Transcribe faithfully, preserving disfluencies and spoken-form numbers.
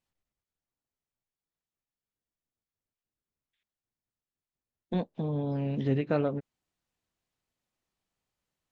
Mhm, jadi kalau